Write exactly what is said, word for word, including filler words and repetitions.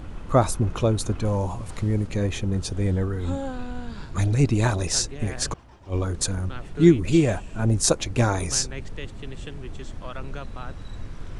Craftsman closed the door of communication into the inner room. "My Lady Alice," he exclaimed in a low tone. "You here, and in such a guise." My next destination, which is Aurangabad.